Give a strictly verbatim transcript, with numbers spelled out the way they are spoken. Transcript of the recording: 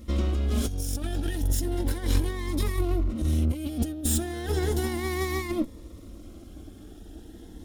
Sabrettim, kahroldum, eridim, soğudum.